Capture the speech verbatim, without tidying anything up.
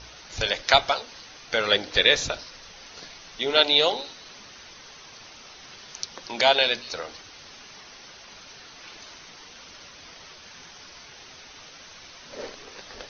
se le escapan, pero le interesa, y un anión gana electrones.